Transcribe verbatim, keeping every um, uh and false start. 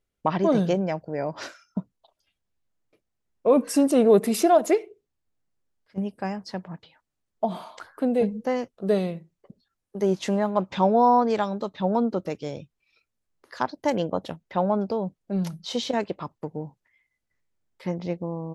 말이 헐. 되겠냐고요. 어, 진짜 이거 어떻게 싫어하지? 그니까요, 제 말이요. 어, 근데, 근데, 네. 근데 이 중요한 건 병원이랑도 병원도 되게 카르텔인 거죠. 병원도 음, 쉬쉬하기 바쁘고. 그리고